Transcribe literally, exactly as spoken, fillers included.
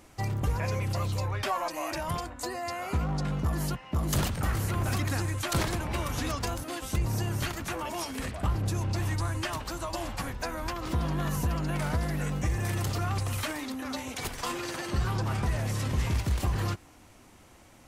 Enemy personal radar online. Get down. That's what she says every time I want it. I'm too busy right now cause I won't quit. Everyone love my sound, never heard it. It ain't about the fame to me. I'm living out my destiny.